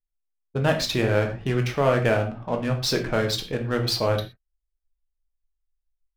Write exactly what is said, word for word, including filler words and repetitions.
The next year he would try again on the opposite coast in Riverside.